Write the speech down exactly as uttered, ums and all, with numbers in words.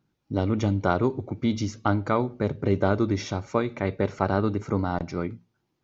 La loĝantaro okupiĝis ankaŭ per bredado de ŝafoj kaj per farado de fromaĝoj.